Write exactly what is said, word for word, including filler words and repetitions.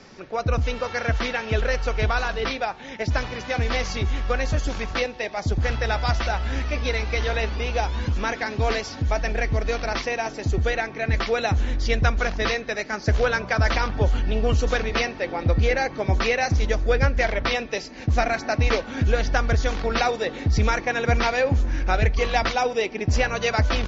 Cuatro o cinco que respiran y el resto que va a la deriva. Están Cristiano y Messi, con eso es suficiente para su gente la pasta. ¿Qué quieren que yo les diga? Marcan goles, baten récord de otras eras, se superan, crean escuela, sientan precedente, dejan secuela en cada campo. Ningún superviviente, cuando quieras, como quieras, si ellos juegan te arrepientes. Zarra hasta tiro, lo está en versión cum laude. Si marcan el Bernabéu, a ver quién le aplaude. Cristiano lleva aquí